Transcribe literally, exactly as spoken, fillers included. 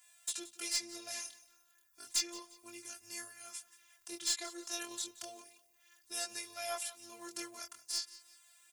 stood pacing the land, until, when he got near enough, they discovered that it was a boy. Then they laughed and lowered their weapons.